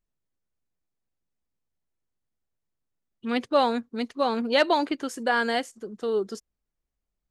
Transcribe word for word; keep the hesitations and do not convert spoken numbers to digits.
Muito bom, muito bom. E é bom que tu se dá, né? Se Tu, tu, tu